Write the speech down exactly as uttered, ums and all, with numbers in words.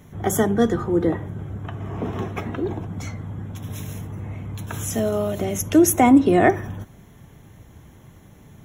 assemble the holder. Right. So there's two stands here.